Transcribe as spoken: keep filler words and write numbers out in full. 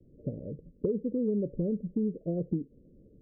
called. Basically, when the parentheses are at the